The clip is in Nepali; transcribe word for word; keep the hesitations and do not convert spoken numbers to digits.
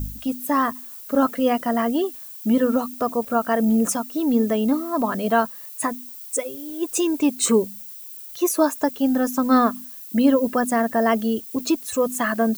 चिकित्सा प्रक्रियाका लागि मेरो रक्तको प्रकार मिल्छ कि मिल्दैन भनेर साँच्चै चिन्तित छु। के स्वास्थ्य केन्द्रसँग मेरो उपचारका लागि उचित स्रोत साधन